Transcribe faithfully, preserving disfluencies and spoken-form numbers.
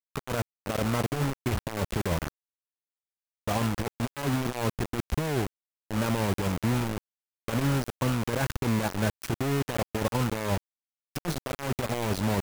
در مردم احاطه دارد و آن رؤیایی را که به تو نمایاندیم و نیز آن درخت لعنت شده در قرآن را جز برای آزمایش